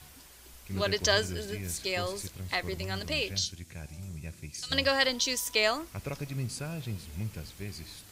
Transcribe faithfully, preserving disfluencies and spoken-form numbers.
what it does is it scales everything on the page. So I'm going to go ahead and choose scale.